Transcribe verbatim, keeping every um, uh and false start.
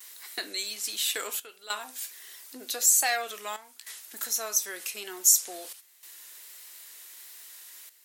an easy, sheltered life and just sailed along because I was very keen on sport.